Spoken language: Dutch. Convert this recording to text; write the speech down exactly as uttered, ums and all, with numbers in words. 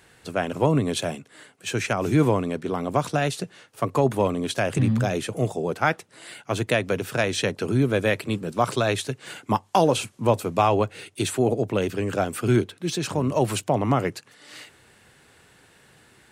er weinig woningen zijn. Bij sociale huurwoningen heb je lange wachtlijsten. Van koopwoningen stijgen die mm. prijzen ongehoord hard. Als ik kijk bij de vrije sector huur, wij werken niet met wachtlijsten. Maar alles wat we bouwen is voor oplevering ruim verhuurd. Dus het is gewoon een overspannen markt.